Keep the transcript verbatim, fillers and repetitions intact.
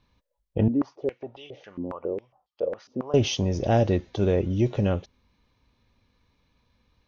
In this trepidation model, the oscillation is added to the Equinox.